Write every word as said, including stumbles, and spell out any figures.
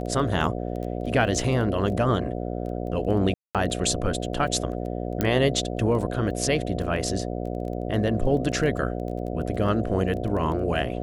Somehow, he got his hand on a gun, though only guides were supposed to touch them, managed to overcome its safety devices, and then pulled the trigger with the gun pointed the wrong way.